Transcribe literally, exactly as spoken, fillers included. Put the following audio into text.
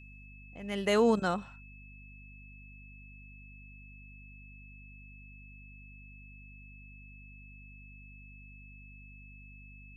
En el de uno.